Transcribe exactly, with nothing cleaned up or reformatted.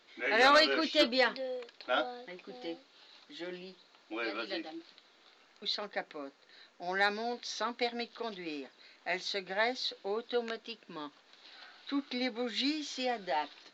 Alors écoutez bien. Hein? Écoutez, je lis. Ouais, vas-y. Ou sans capote. On la monte sans permis de conduire. Elle se graisse automatiquement. Toutes les bougies s'y adaptent.